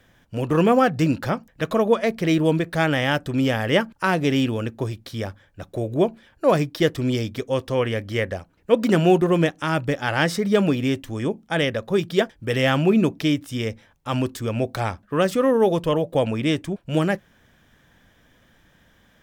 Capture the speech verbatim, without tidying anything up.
Mũndũrũme wa Dinka ndakoragwo ekĩrĩirwo mĩkana ya atumia arĩa agĩrĩirwo nĩ kũhikia, na koguo no ahikie atumia aingĩ o ta ũrĩa angĩenda. No nginya mũndũrũme ambe aracĩria mũirĩtu ũyũ arenda kũhikia mbere ya mũinũkĩtie amũtue mũka. Rũracio rũrũ rũgũtwarwo kwa mũirĩtu mwana